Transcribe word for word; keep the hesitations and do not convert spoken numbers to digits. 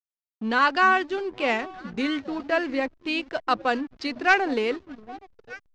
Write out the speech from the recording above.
नागार्जुन केँ दिल टूटल व्यक्तिक अपन चित्रण लेल